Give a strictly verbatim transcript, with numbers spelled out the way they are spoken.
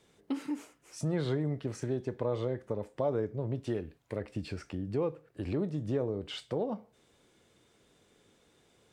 снежинки в свете прожекторов, падает, ну, метель практически идет. И люди делают что?